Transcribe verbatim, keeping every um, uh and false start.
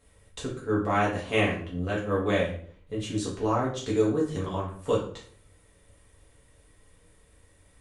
took her by the hand and led her away, and she was obliged to go with him on foot.